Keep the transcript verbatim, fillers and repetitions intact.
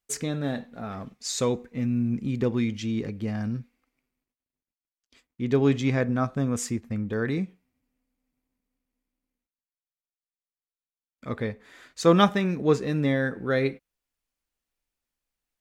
scan that uh, soap in E W G again. E W G had nothing. Let's see, Thing Dirty. Okay, so nothing was in there, right?